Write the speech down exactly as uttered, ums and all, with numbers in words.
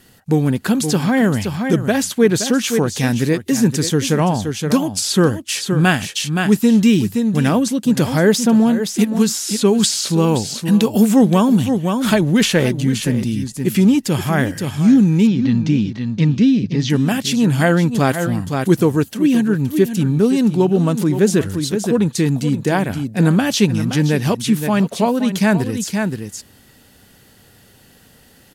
But when it comes, to, when hiring, it comes to hiring, the best way to best search way for a candidate isn't to search at all. Don't search, match. match. With Indeed. With Indeed. When I was looking, to, was hire looking someone, to hire someone, it was it so, was slow so slow and overwhelming. overwhelming. I wish I had I used Indeed. Used Indeed. If you need to, hire, you, need to hire, you need you Indeed. Indeed. Indeed is your matching and hiring platform with over three hundred fifty million global monthly visitors, according to Indeed data, and a matching engine that helps you find quality candidates